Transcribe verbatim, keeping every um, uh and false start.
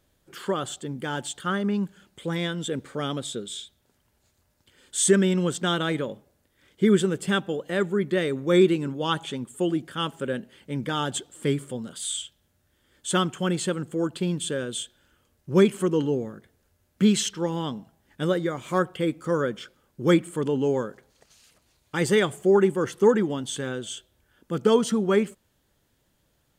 trust in God's timing, plans, and promises. Simeon was not idle. He was in the temple every day, waiting and watching, fully confident in God's faithfulness. Psalm twenty-seven fourteen says, "Wait for the Lord. Be strong, and let your heart take courage. Wait for the Lord." Isaiah forty verse thirty-one says, "But those who wait